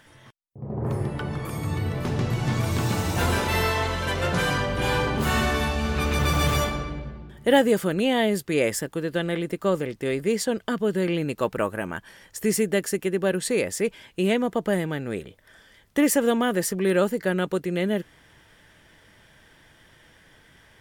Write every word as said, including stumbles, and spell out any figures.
Ραδιοφωνία ες μπι ες. Ακούτε το αναλυτικό δελτίο ειδήσεων από το ελληνικό πρόγραμμα. Στη σύνταξη και την παρουσίαση η Έμα Παπαεμμανουήλ. Τρεις εβδομάδες συμπληρώθηκαν από την έναρξη